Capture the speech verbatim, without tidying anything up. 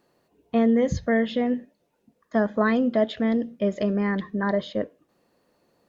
In this version, the Flying Dutchman is a man, not a ship.